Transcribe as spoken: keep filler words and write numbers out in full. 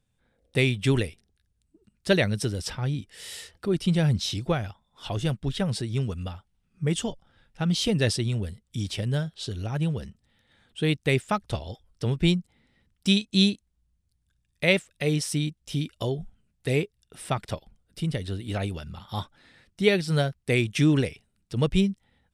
de jure 这两个字的差异，各位听起来很奇怪啊，好像不像是英文吧？没错，他们现在是英文，以前呢是拉丁文。所以 de facto 怎么拼 ？D E F A C T O de facto 听起来就是意大利文嘛啊。第二个字呢 de jure 怎么拼